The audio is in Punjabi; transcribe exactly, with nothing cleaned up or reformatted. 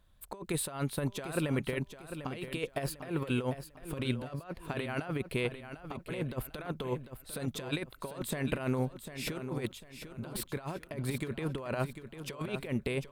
ਇਫਕੋ ਕਿਸਾਨ ਸੰਚਾਰ ਲਿਮਿਟਡ ਆਈ ਕੇ ਐਸ ਐਲ ਵੱਲੋਂ ਫਰੀਦਾਬਾਦ ਹਰਿਆਣਾ ਵਿਖੇ ਆਪਣੇ ਦਫ਼ਤਰਾਂ ਤੋਂ ਸੰਚਾਲਿਤ ਕਾਲ ਸੈਂਟਰਾਂ ਨੂੰ ਸ਼ੁਰੂ ਵਿੱਚ ਦਸ ਗ੍ਰਾਹਕ ਐਗਜ਼ੀਕਿਊਟਿਵ ਦੁਆਰਾ ਚੌਵੀ ਘੰਟੇ